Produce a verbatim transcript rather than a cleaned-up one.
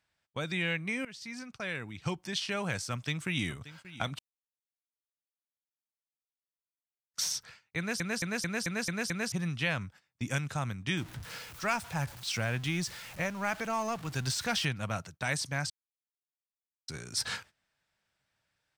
Whether you're a new or seasoned player, we hope this show has something for you. Something for you. I'm In this, in this, in this, in this, in this, in this, in this hidden gem, the uncommon dupe, draft pack strategies, and wrap it all up with a discussion about the Dice Masters.